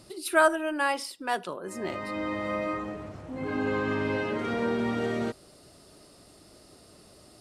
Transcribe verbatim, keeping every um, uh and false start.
It's rather a nice medal, isn't it?